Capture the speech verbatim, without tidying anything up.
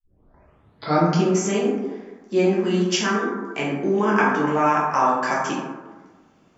Tan Kim Seng, Yan Hui Chang, and Umar Abdullah Al Khatib.